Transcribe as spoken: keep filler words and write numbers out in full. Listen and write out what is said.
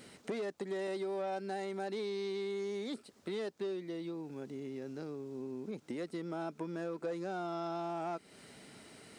Приятелею Анной Марии, приятелею Мария, ну, ты этим апумел кайгак.